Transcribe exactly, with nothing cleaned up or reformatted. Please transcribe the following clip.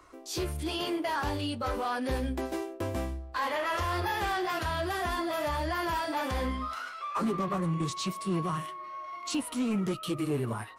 Çiftliğinde Ali Baba'nın. Ali Baba'nın bir çiftliği var. Çiftliğinde kedileri var.